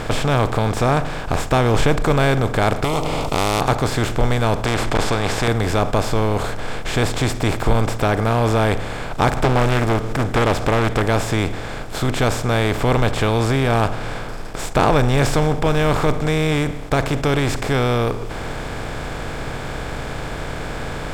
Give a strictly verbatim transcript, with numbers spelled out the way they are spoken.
konca a stavil všetko na jednu kartu a ako si už spomínal ty v posledných siedmich zápasoch šesť čistých kont, tak naozaj ak to má niekto teraz spraviť, tak asi v súčasnej forme Chelsea a stále nie som úplne ochotný takýto risk